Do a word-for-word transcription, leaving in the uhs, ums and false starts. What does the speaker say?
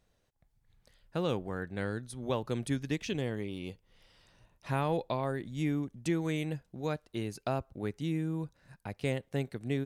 Hello, word nerds. Welcome to the dictionary. How are you doing? What is up with you? I can't think of new